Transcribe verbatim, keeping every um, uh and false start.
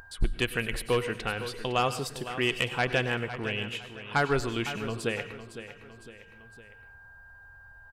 with different exposure times allows us to create a high dynamic range, high resolution mosaic.